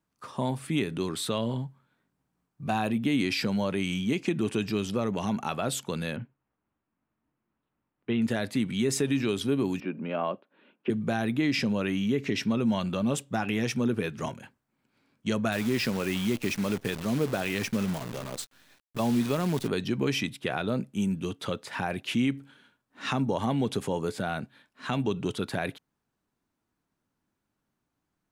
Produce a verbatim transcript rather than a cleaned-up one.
کافیه درسا برگه شماره یک دوتا جزوه رو با هم عوض کنه. به این ترتیب یه سری جزوه به وجود میاد که برگه شماره یکش مال مانداناست، بقیهش مال پدرامه، یا برگه شماره یکش مال پدرامه، بقیهش مال مانداناست. و امیدوارم متوجه باشید که الان این دوتا ترکیب هم با هم متفاوتن، هم با دوتا ترکیب